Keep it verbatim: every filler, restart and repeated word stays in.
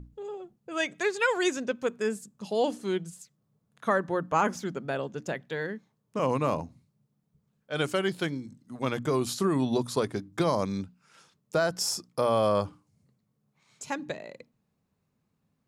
Like, there's no reason to put this Whole Foods cardboard box through the metal detector. No, no. And if anything, when it goes through, looks like a gun, that's... uh Tempeh.